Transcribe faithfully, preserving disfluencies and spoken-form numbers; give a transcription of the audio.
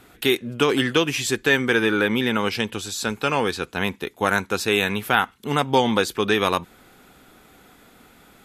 che do, il dodici settembre del millenovecentosessantanove, esattamente quarantasei anni fa, una bomba esplodeva alla